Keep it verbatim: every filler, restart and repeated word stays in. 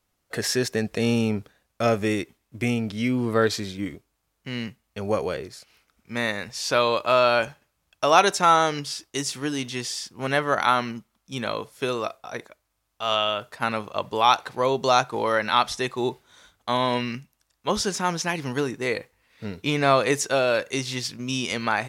consistent theme of it being you versus you. Mm. In what ways? Man, so uh, a lot of times it's really just whenever I'm, you know, feel like uh, kind of a block, roadblock or an obstacle, um, most of the time it's not even really there. Mm. You know, it's uh, it's just me in my